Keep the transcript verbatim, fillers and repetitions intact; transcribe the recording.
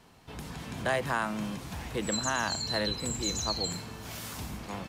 ได้ทางเพจ Yamaha Thailand Racing Team ครับผม